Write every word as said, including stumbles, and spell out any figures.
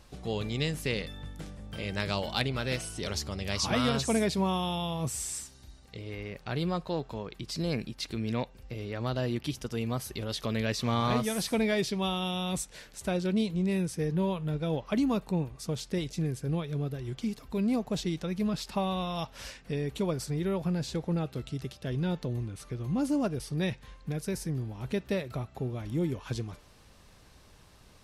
高校にねん生、えー、長尾有馬です。よろしくお願いします。はい、よろしくお願いします。えー、有馬高校いちねんいち組の、えー、山田幸人と言います。よろしくお願いします。はい、よろしくお願いします。スタジオににねん生の長尾有馬くん、そしていちねん生の山田幸人くんにお越しいただきました。えー、今日はですね、いろいろお話をこの後聞いていきたいなと思うんですけど、まずはですね、夏休みも明けて学校がいよいよ始まって